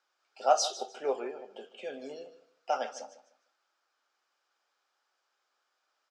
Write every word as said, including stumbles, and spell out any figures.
grâce au chlorure de thionyle par exemple.